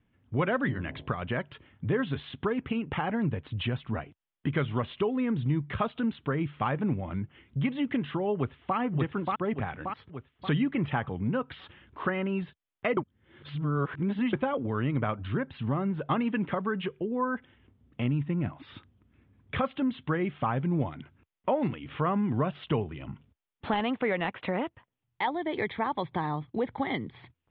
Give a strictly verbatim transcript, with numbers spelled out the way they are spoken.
Whatever your next project, there's a spray paint pattern that's just right. Because Rust-Oleum's new Custom Spray five in one gives you control with five with different five, spray patterns. Five, with five. So you can tackle nooks, crannies, edges, without worrying about drips, runs, uneven coverage, or anything else. Custom Spray five in one. Only from Rust-Oleum. Planning for your next trip? Elevate your travel style with Quince.